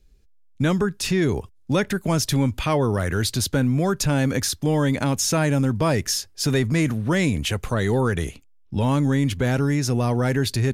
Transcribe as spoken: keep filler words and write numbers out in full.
Number two, Lectric wants to empower riders to spend more time exploring outside on their bikes, so they've made range a priority. Long-range batteries allow riders to hit